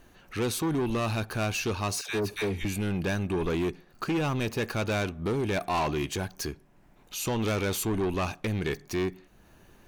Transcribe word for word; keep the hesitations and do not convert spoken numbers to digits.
Resulullah'a karşı hasret ve hüznünden dolayı kıyamete kadar böyle ağlayacaktı. Sonra Resulullah emretti,